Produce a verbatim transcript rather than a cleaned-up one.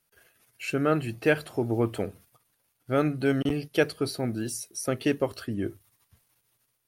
Chemin du Tertre au Breton, vingt-deux mille quatre cent dix Saint-Quay-Portrieux